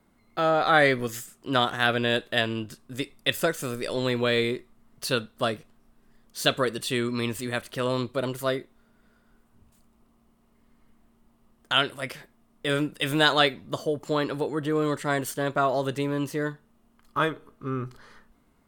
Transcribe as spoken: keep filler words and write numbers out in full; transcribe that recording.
Uh, I was not having it, and the it sucks that the only way to, like, separate the two means that you have to kill him, but I'm just like... I don't, like... Isn't, isn't that, like, the whole point of what we're doing? We're trying to stamp out all the demons here? I... Mm,